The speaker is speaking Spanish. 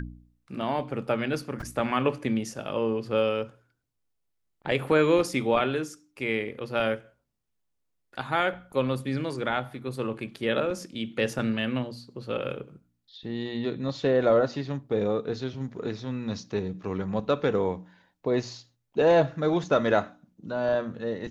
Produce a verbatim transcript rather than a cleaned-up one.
No, pero también es porque está mal optimizado. O sea, hay juegos iguales que, o sea, ajá, con los mismos gráficos o lo que quieras y pesan menos. O sea, Sí, yo no sé, la verdad sí es un pedo, eso es un, es un este problemota, pero pues eh, me gusta, mira. eh,